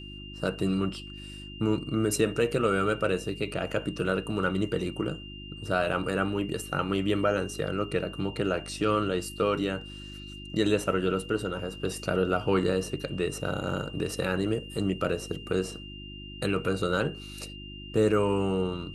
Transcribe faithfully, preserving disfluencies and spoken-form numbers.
O sea, tiene mucho... mu- me- siempre que lo veo me parece que cada capítulo era como una mini película. O sea, era, era muy, estaba muy bien balanceado en lo que era como que la acción, la historia y el desarrollo de los personajes, pues claro, es la joya de ese, ca- de esa, de ese anime, en mi parecer, pues, en lo personal. Pero